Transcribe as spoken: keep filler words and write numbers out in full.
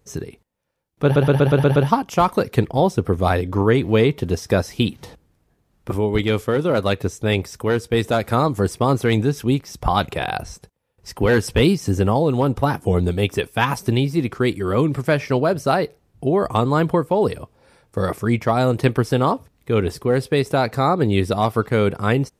But, but, but, but, but, but, but hot chocolate can also provide a great way to discuss heat. Before we go further, I'd like to thank Squarespace dot com for sponsoring this week's podcast. Squarespace is an all-in-one platform that makes it fast and easy to create your own professional website or online portfolio. For a free trial and ten percent off, go to squarespace dot com and use the offer code Einstein